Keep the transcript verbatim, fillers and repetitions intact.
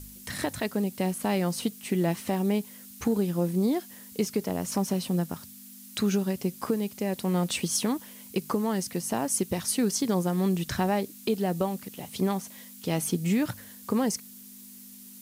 très très connecté à ça et ensuite tu l'as fermé pour y revenir? Est-ce que tu as la sensation d'avoir toujours été connecté à ton intuition? Et comment est-ce que ça s'est perçu aussi dans un monde du travail et de la banque, de la finance qui est assez dur? Comment est-ce que